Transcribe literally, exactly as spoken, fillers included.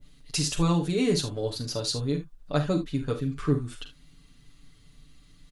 It is twelve years or more since I saw you. I hope you have improved.